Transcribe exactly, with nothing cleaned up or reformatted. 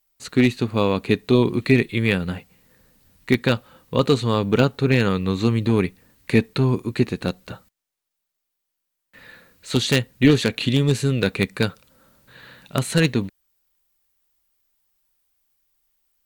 クリストファーは決闘を受ける意味はない。結果、ワトソンはブラッドレーナーの望み通り、決闘を受けて立った。そして、両者切り結んだ結果、あっさりと